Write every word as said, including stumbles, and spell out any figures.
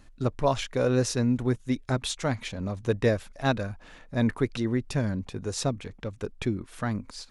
Laploshka listened with the abstraction of the deaf adder, and quickly returned to the subject of the two francs.